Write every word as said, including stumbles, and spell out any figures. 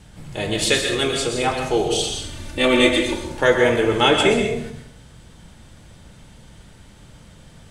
And you've set the limits of the upper force. Now we need to program the remote in.